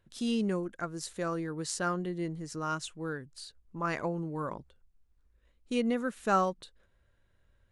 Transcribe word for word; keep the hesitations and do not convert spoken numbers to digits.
keynote of his failure was sounded in his last words, "my own world." He had never felt